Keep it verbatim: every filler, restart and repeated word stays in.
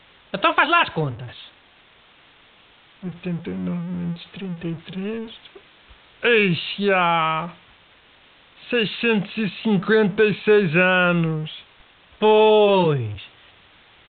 Então faz lá as contas. oitenta e nove menos trinta e três. Eixa! seiscentos e cinquenta e seis anos. Pois.